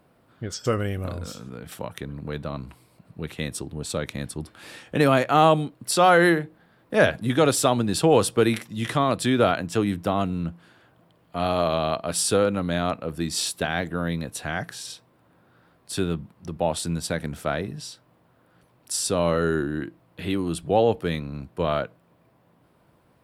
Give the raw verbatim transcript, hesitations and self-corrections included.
Yes, so many emails. Uh, they're fucking, we're done. We're cancelled. We're so cancelled. Anyway, um, so yeah, you got to summon this horse, but he, you can't do that until you've done uh, a certain amount of these staggering attacks to the the boss in the second phase. So he was walloping, but